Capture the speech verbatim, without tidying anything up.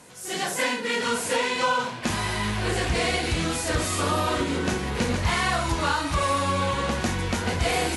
Seja sempre do Senhor, pois é dele o seu sonho.